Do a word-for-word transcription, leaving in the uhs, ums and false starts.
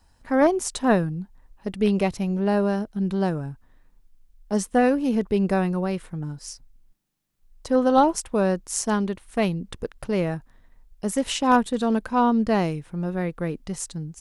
Karen*s tone had been getting lower and lower, as though he had been going away from us, till the last words sounded faint but clear, as if shouted on a calm day from a very great distance.